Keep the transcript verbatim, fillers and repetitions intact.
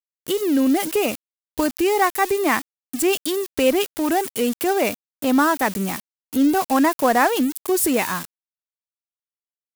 ᱤᱧ ᱱᱩᱱᱟᱹᱜ ᱜᱮ ᱯᱟᱹᱛᱭᱟᱹᱣ ᱟᱠᱟᱫᱤᱧᱟᱹ ᱡᱮ ᱤᱧ ᱯᱮᱨᱮᱡ ᱯᱩᱨᱚᱱ ᱟᱹᱭᱠᱟᱹᱣᱮ ᱮᱢᱟ ᱟᱠᱟᱫᱤᱧᱟᱹ ᱾ ᱤᱧ ᱫᱚ ᱚᱱᱟ ᱠᱚᱨᱟᱣᱤᱧ ᱠᱩᱥᱤᱭᱟᱜᱼᱟ ᱾